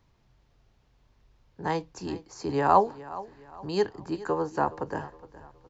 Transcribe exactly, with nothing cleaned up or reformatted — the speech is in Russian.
найти сериал мир дикого запада